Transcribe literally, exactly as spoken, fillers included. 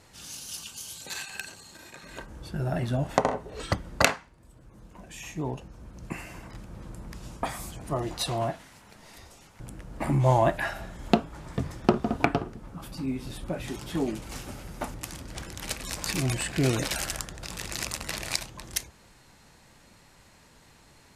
So that is off. That should. It's very tight. I might have to use a special tool to unscrew it.